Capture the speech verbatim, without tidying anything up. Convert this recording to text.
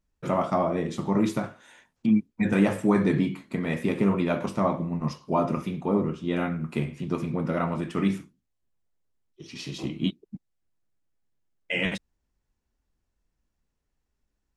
trabajaba de socorrista y me traía fuet de Vic, que me decía que la unidad costaba como unos cuatro o cinco euros y eran, ¿qué? ciento cincuenta gramos de chorizo. Sí, sí, sí. Y